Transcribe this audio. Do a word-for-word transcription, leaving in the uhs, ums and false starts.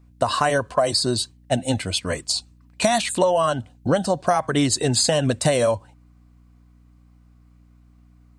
the higher prices and interest rates. Cash flow on rental properties in San Mateo